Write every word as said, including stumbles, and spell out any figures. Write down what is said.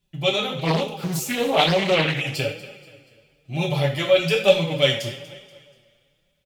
ଜୀବନରେ ବହୁତ ଖୁସି ଆଉ ଆନନ୍ଦ ଆଣିଦେଇଛ। ମୁଁ ଭାଗ୍ୟବାନ ଯେ ତମକୁ ପାଇଛି।